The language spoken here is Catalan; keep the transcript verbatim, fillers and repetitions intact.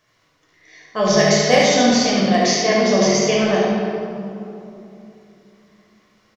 Els experts són sempre externs al sistema de...